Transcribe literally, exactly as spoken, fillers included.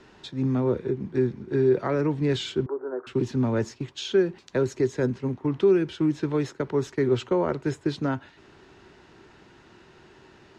czyli małe, ale również budynek przy ulicy Małeckich trzy, Ełskie Centrum Kultury przy ulicy Wojska Polskiego, Szkoła Artystyczna